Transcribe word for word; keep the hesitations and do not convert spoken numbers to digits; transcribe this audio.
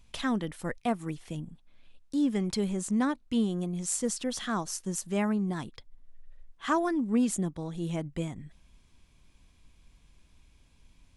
counted for everything, even to his not being in his sister's house this very night. How unreasonable he had been!